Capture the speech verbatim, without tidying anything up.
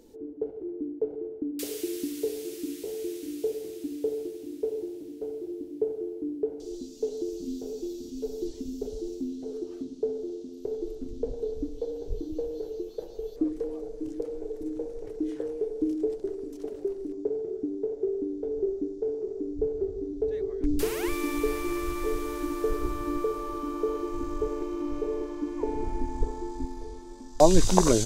黄的基本